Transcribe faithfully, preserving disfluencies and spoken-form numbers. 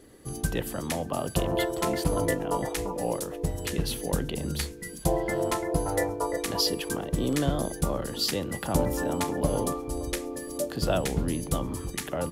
different mobile games, please let me know, or P S four games. Message my email or say in the comments down below, because I will read them regardless.